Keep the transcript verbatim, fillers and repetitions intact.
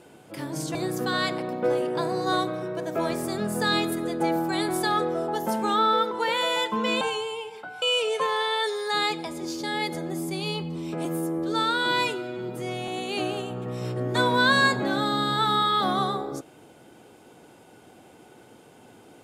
It's fine, I can play along, but the voice inside sings a different song. What's wrong with me? The light as it shines on the scene, it's blinding, and no one knows.